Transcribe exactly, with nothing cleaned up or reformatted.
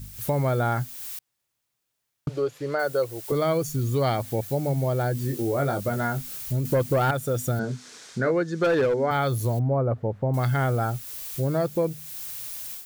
Formula Dosima de Fukula Sizua for formology or Alabana, un toto assassin. No wajiba ya wa zomola for former hala, one out